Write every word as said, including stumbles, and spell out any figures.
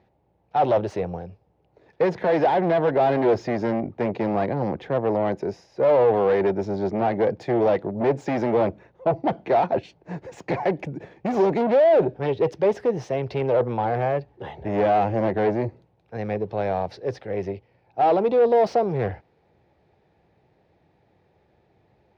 I'd love to see him win. It's crazy. I've never gone into a season thinking like, oh, Trevor Lawrence is so overrated. This is just not good. To like mid-season going, oh my gosh, this guy, he's looking good. I mean, it's basically the same team that Urban Meyer had. Yeah, isn't that crazy? And they made the playoffs. It's crazy. Uh, let me do a little something here.